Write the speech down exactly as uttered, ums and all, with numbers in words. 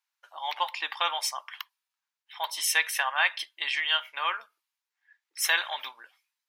remportent l'épreuve en simple, František Čermák et Julien Knowles celle en double.